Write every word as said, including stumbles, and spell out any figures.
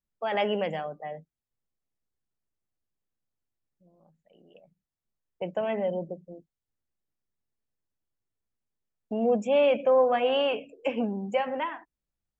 वो अलग ही मजा होता है। हाँ, सही है। फिर तो मैं जरूर देखूंगी। मुझे तो वही जब ना